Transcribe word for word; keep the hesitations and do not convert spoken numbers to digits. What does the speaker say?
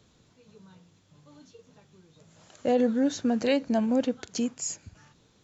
я люблю смотреть на море птиц